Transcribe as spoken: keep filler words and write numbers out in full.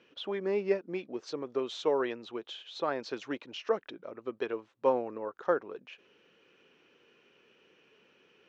so we may yet meet with some of those saurians which science has reconstructed out of a bit of bone or cartilage.